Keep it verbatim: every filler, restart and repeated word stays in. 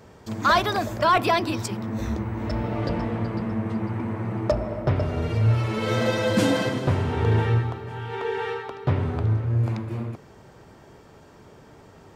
Ayrılın, gardiyan gelecek.